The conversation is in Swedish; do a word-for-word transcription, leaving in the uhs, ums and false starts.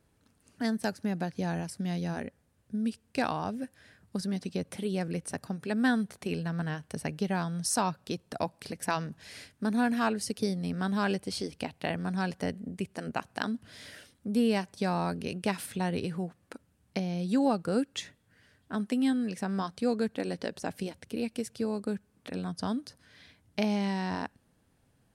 En sak som jag har börjat göra, som jag gör mycket av och som jag tycker är ett trevligt så här, komplement till när man äter så här, grönsakigt och liksom, man har en halv zucchini, man har lite kikärtor, man har lite ditten och datten. Det är att jag gafflar ihop eh, yoghurt, antingen liksom matyoghurt eller typ så här, fet grekisk yoghurt eller något sånt. Eh,